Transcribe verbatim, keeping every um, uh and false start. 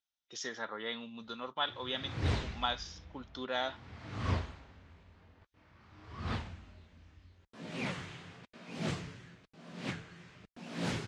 que se desarrolla en un mundo normal, obviamente con más cultura